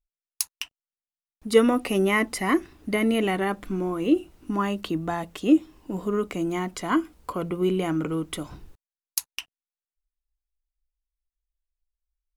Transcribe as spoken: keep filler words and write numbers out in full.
Jomo Kenyatta, Daniel Arap Moi, Mwai Kibaki, Uhuru Kenyatta kod William Ruto.